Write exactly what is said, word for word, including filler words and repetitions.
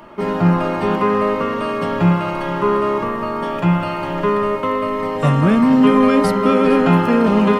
And when your whisper filled the